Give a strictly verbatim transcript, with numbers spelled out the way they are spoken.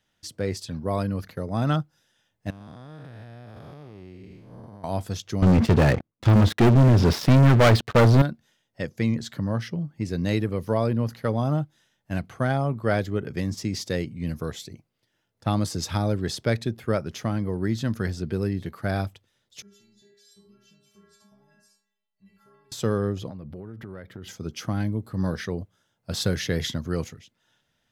It's based in Raleigh, North Carolina, and office joined me today. Thomas Goodwin is a Senior Vice President at Phoenix Commercial. He's a native of Raleigh, North Carolina, and a proud graduate of N C State University. Thomas is highly respected throughout the Triangle region for his ability to craft strategic solutions for his clients, and he currently serves on the board of directors for the Triangle Commercial Association of Realtors.